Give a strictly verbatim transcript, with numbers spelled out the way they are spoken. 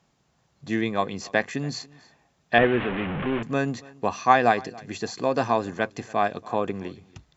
During our inspections, areas of improvement were highlighted which the slaughterhouse rectified accordingly.